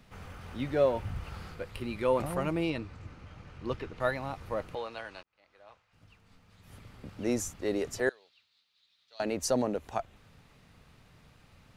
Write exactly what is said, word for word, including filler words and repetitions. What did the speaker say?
You go, but can you go in oh. front of me and look at the parking lot before I pull in there and then can't get out? These idiots here. So I need someone to.